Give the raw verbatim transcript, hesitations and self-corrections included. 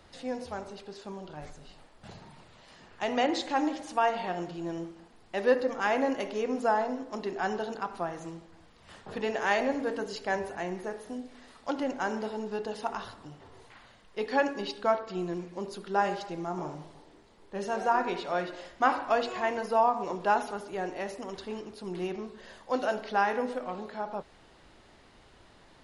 vierundzwanzig bis fünfunddreißig. Ein Mensch kann nicht zwei Herren dienen. Er wird dem einen ergeben sein und den anderen abweisen. Für den einen wird er sich ganz einsetzen und den anderen wird er verachten. Ihr könnt nicht Gott dienen und zugleich dem Mammon. Deshalb sage ich euch, macht euch keine Sorgen um das, was ihr an Essen und Trinken zum Leben und an Kleidung für euren Körper